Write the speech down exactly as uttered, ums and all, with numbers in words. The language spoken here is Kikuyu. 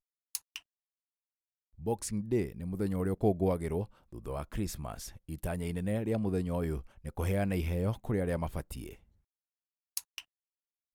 Boxing Day nĩ mũthenya ũrĩa ũkũngũagĩrwo thutha wa Christmas. Itanya inene rĩa mũthenya ũyũ nĩ kũheana iheo kũrĩ arĩa mabatie.